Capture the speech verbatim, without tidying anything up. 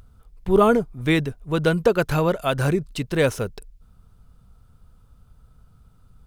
पुराण, वेद व दंतकथावर आधारित चित्रे असत.